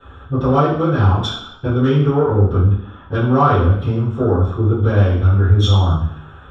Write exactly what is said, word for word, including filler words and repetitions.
But the light went out, and the main door opened, and Raya came forth with a bag under his arm.